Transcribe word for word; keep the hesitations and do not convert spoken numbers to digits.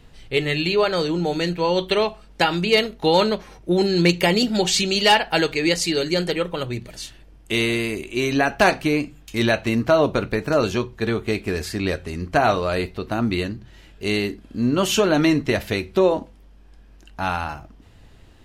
en el Líbano de un momento a otro, también con un mecanismo similar a lo que había sido el día anterior con los Vipers. Eh, el ataque, el atentado perpetrado, yo creo que hay que decirle atentado a esto también, eh, no solamente afectó a